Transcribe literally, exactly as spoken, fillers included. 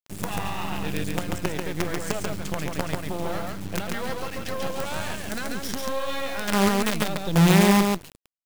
It is Wednesday, February seventh, twenty twenty-four, and I'm your old buddy, Joe O'Brien. And I'm Troy, and I'm reading about the new